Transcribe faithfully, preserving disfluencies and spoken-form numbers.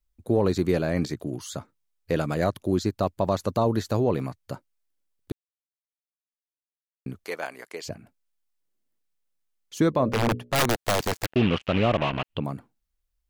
Kuolisi vielä ensi kuussa. Elämä jatkuisi tappavasta taudista huolimatta. Kevään ja kesän. Syöpä on tehnyt päivittäisestä kunnostani arvaamattoman.